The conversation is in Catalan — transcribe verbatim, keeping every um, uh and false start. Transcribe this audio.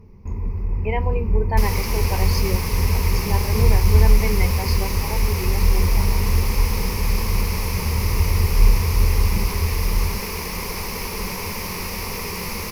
Era molt important aquesta operació, perquè si les ranures no eren ben netes, les meves rodilles no entraven.